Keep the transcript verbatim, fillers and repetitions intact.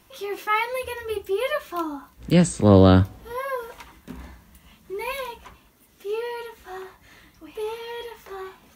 You're finally gonna be beautiful. Yes, Lola.